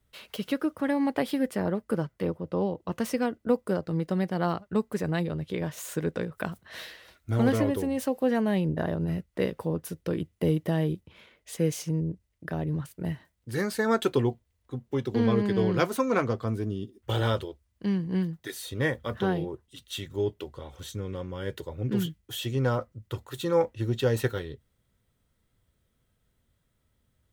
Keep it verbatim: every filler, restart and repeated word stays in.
結局これをまた樋口はロックだっていうことを私がロックだと認めたらロックじゃないような気がするというか、私別にそこじゃないんだよねってこうずっと言っていたい精神がありますね。前線はちょっとロックっぽいところもあるけど、うんうん、ラブソングなんかは完全にバラードですしね、うんうん、あと、はい、いちごとか星の名前とか本当不思議な独自の樋口愛世界